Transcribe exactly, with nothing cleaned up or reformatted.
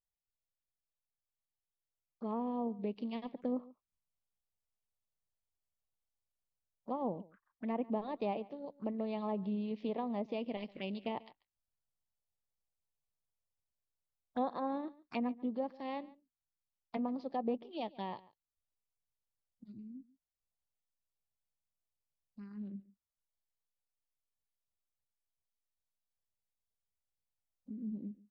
Wow, baking apa tuh? Wow, menarik banget ya. Itu menu yang lagi viral nggak sih akhir-akhir ini, Kak? Heeh, enak juga kan? Emang suka baking ya, Kak? Mm-mm. Mm-mm. Mm-mm.